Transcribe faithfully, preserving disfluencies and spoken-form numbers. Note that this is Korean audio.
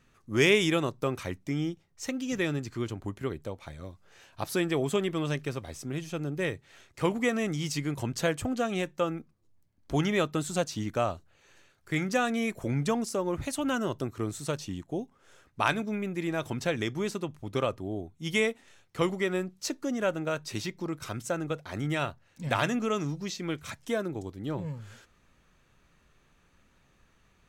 왜 이런 어떤 갈등이 생기게 되었는지 그걸 좀 볼 필요가 있다고 봐요. 앞서 이제 오선희 변호사님께서 말씀을 해주셨는데 결국에는 이 지금 검찰총장이 했던 본인의 어떤 수사 지휘가 굉장히 공정성을 훼손하는 어떤 그런 수사 지휘고 많은 국민들이나 검찰 내부에서도 보더라도 이게 결국에는 측근이라든가 제 식구를 감싸는 것 아니냐라는 예. 그런 의구심을 갖게 하는 거거든요. 음.